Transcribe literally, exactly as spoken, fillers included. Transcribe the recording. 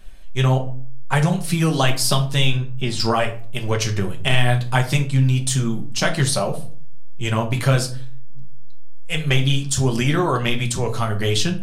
you know, I don't feel like something is right in what you're doing. And I think you need to check yourself, you know, because it may be to a leader or maybe to a congregation.